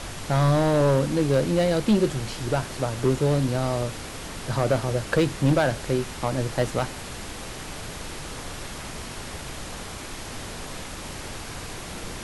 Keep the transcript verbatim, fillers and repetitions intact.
然后那个应该要定一个主题吧，是吧？比如说你要，好的好的，可以，明白了，可以，好，那就开始吧。